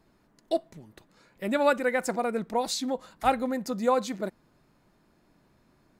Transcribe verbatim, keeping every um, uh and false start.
Oh, punto. E andiamo avanti ragazzi a parlare del prossimo argomento di oggi, perché